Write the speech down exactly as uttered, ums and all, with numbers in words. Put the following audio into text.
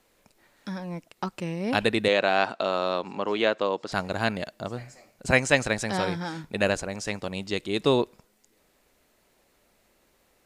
Oke. Okay. Ada di daerah uh, Meruya atau Pesanggerahan ya, apa? Srengseng, Srengseng, sorry. Uh-huh. Di daerah Srengseng, Tony Jack. Itu